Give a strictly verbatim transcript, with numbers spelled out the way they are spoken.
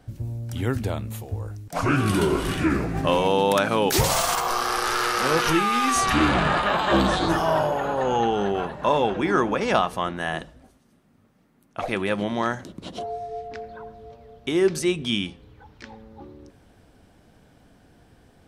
You're done for. Oh, I hope. Oh, please? No. Oh, we were way off on that. Okay, we have one more. Ibs Iggy.